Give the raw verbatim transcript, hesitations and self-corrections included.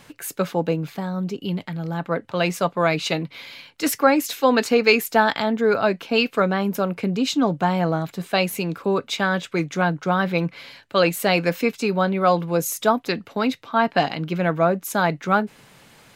weeks before being found in an elaborate police operation. Disgraced former T V star Andrew O'Keefe remains on conditional bail after facing court charged with drug driving. Police say the fifty-one-year-old was stopped at Point Piper and given a roadside drug